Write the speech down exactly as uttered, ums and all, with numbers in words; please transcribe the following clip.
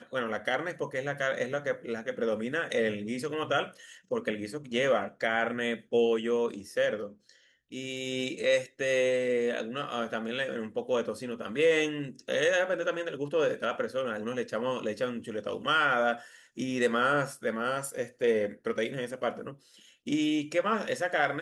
Bueno, la carne es porque es la, car- es la que, la que predomina el guiso como tal, porque el guiso lleva carne, pollo y cerdo. Y este, algunos, ah, también le- un poco de tocino también. Eh, depende también del gusto de cada persona. Algunos le echamos, le echan chuleta ahumada y demás, demás este, proteínas en esa parte, ¿no? ¿Y qué más? Esa carne.